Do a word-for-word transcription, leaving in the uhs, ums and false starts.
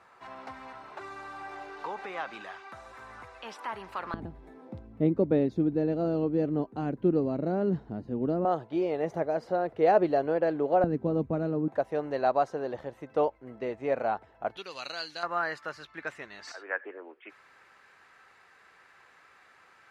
COPE Ávila. Estar informado. En COPE, el subdelegado de Gobierno Arturo Barral aseguraba aquí en esta casa que Ávila no era el lugar adecuado para la ubicación de la base del Ejército de Tierra. Arturo Barral daba estas explicaciones. Ávila tiene muchísimo.